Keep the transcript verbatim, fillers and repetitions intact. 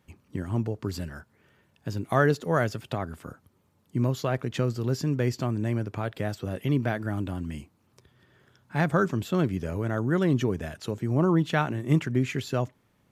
your humble presenter. As an artist or as a photographer, you most likely chose to listen based on the name of the podcast without any background on me. I have heard from some of you, though, and I really enjoy that. So if you want to reach out and introduce yourself,